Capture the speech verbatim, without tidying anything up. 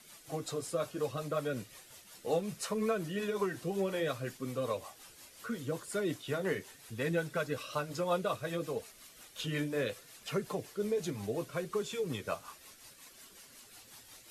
고쳐 쌓기로 한다면 엄청난 인력을 동원해야 할 뿐더러 그 역사의 기한을 내년까지 한정한다 하여도 기일 내에 결코 끝내지 못할 것이옵니다.